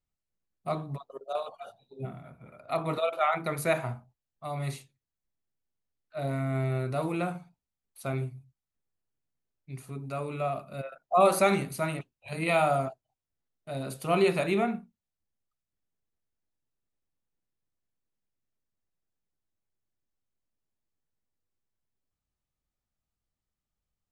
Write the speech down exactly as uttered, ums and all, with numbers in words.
اكبر دولة اكبر دولة في العالم كمساحة. اه ماشي. آه دولة، ثانية. المفروض دولة اه آه، ثانية ثانية هي آه استراليا تقريبا.